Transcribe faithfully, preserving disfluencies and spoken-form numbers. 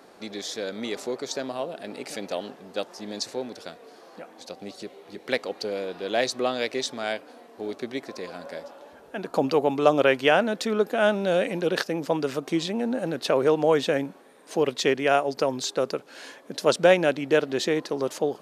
die dus uh, meer voorkeurstemmen hadden. En ik vind dan dat die mensen voor moeten gaan. Ja. Dus dat niet je, je plek op de, de lijst belangrijk is, maar hoe het publiek er tegenaan kijkt. En er komt ook een belangrijk jaar natuurlijk aan uh, in de richting van de verkiezingen. En het zou heel mooi zijn, voor het C D A althans, dat er, het was bijna die derde zetel dat volgens